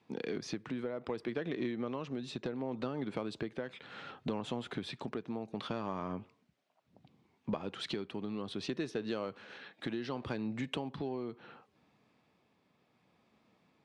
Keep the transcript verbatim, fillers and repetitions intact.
c'est plus valable pour les spectacles. Et maintenant, je me dis, c'est tellement dingue de faire des spectacles dans le sens que c'est complètement contraire à, bah, à tout ce qu'il y a autour de nous dans la société. C'est-à-dire que les gens prennent du temps pour eux,